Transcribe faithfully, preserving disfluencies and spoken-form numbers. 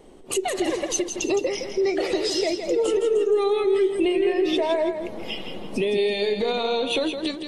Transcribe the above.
Nigga shark. Nigga shark. Nigga shark.